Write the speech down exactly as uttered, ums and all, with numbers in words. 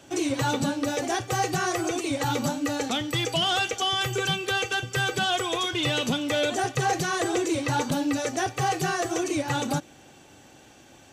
abhang Dutt Garudi abhang खंडीपाठ Pandurang Dutt Garudi abhang Dutt Garudi abhang Dutt Garudi abhang